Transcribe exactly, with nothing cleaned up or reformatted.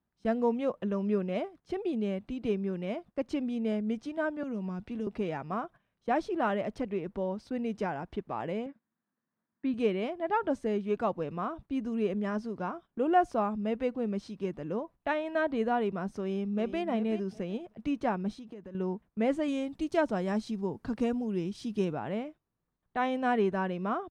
ရန်ကုန်မြို့အလုံးမြို့နယ်ချင်းပြည်နယ်တီးတိမ်မြို့နယ်ကချင်ပြည်နယ်မြစ်ကြီးနားမြို့တို့မှာပြုလုပ်ခဲ့ရမှာရရှိလာတဲ့အချက်တွေအပေါ်ဆွေးနွေးကြတာဖြစ်ပါတယ်။ပြီးခဲ့တဲ့၂၀၁၀ရွေးကောက်ပွဲမှာပြည်သူတွေအများစုကလွတ်လပ်စွာမဲပေးခွင့်မရှိခဲ့သလိုတိုင်းရင်းသားဒေသတွေမှာဆိုရင်မဲပေးနိုင်တဲ့သူဆိုရင်အတိအကျမရှိခဲ့သလိုမဲစရင်တိကျစွာရရှိဖို့ခက်ခဲမှုတွေရှိခဲ့ပါတယ်။တိုင်းရင်းသားဒေသတွေမှာ